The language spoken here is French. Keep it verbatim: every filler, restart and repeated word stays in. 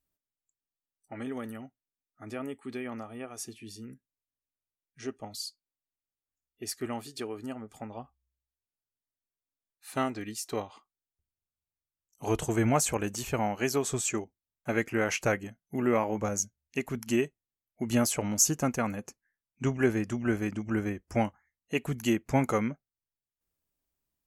En m'éloignant, un dernier coup d'œil en arrière à cette usine, je pense. Est-ce que l'envie d'y revenir me prendra ? Fin de l'histoire. Retrouvez-moi sur les différents réseaux sociaux avec le hashtag ou le arrobase écoute-gay ou bien sur mon site internet w w w point écoute gay point com.